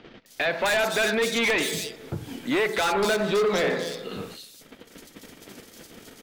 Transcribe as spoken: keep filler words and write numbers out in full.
F I R दर्ज नहीं की गई, ये कानूनन जुर्म है।